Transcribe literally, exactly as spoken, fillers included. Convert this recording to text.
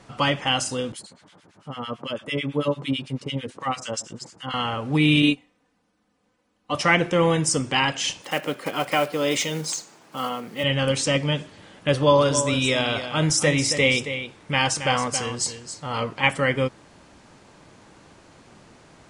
bypass loops, uh, but they will be continuous processes. Uh, we, I'll try to throw in some batch type of ca- calculations um, in another segment, as well as, as, well the, as the uh, unsteady, unsteady state, state mass, mass balances, balances uh, after I go